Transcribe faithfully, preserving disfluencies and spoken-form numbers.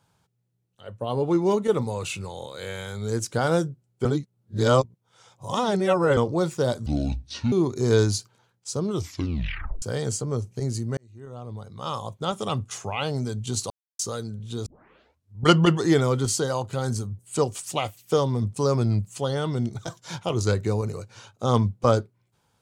I probably will get emotional, and it's kind of, yep. I never with that too is some of the things saying, some of the things you may hear out of my mouth. Not that I'm trying to just all of a sudden just, blah, blah, blah, you know, just say all kinds of filth, flap, film, and flim, and flam, and how does that go anyway? Um, but